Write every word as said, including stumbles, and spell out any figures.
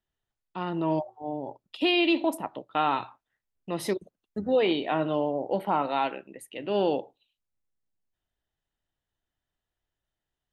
あの、経理補佐とかの仕事、すごい、あの、オファーがあるんですけど、